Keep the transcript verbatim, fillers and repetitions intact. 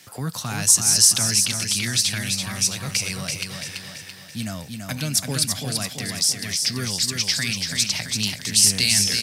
Core class has just started to get the gears turning where I was like, okay, like, you know, I've done sports my whole life. There's, there's drills, there's training, there's technique, there's standards.